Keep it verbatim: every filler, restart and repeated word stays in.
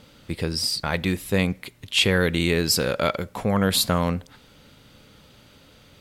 because I do think charity is a, a cornerstone